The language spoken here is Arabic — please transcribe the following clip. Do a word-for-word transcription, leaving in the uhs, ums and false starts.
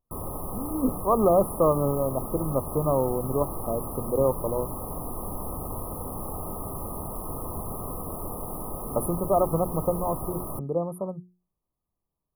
والله يا اسطى نحترم نفسنا ونروح اسكندريه وخلاص. بس انت تعرف هناك مكان نقعد فيه في اسكندريه مثلا؟